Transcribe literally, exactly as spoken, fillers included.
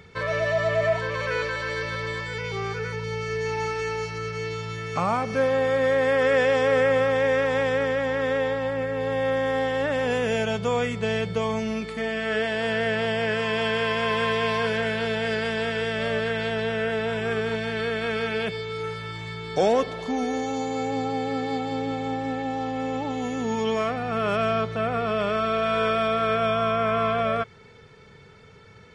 Aber doide donke otkulata